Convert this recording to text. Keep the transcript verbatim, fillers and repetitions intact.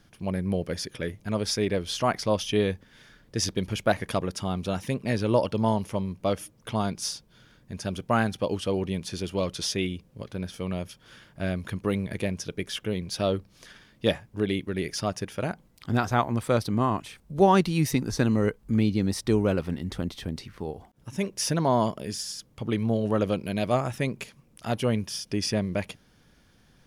one in more, basically. And obviously there were strikes last year. This has been pushed back a couple of times. And I think there's a lot of demand from both clients in terms of brands, but also audiences as well, to see what Denis Villeneuve um, can bring again to the big screen. So, yeah, really, really excited for that. And that's out on the first of March. Why do you think the cinema medium is still relevant in twenty twenty-four? I think cinema is probably more relevant than ever. I think I joined D C M back